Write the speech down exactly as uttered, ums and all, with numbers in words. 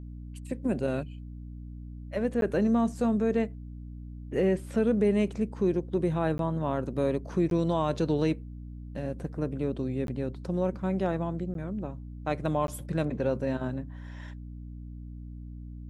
Küçük müdür? Evet evet, animasyon böyle e, sarı benekli kuyruklu bir hayvan vardı, böyle kuyruğunu ağaca dolayıp e, takılabiliyordu, uyuyabiliyordu. Tam olarak hangi hayvan bilmiyorum da. Belki de marsupilamidir adı yani.